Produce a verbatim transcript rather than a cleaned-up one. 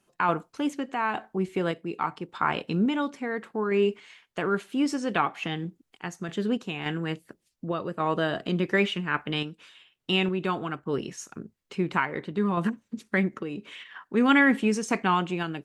out of place with that. We feel like we occupy a middle territory that refuses adoption as much as we can with what with all the integration happening. And we don't want to police. I'm too tired to do all that, frankly. We want to refuse this technology on the